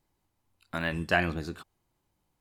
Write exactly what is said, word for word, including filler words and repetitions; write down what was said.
And then Daniels makes a